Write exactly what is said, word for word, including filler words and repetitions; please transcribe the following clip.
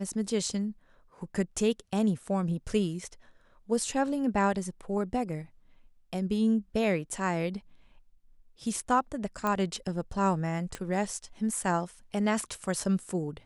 This magician, who could take any form he pleased, was traveling about as a poor beggar, and being very tired, he stopped at the cottage of a ploughman to rest himself and asked for some food.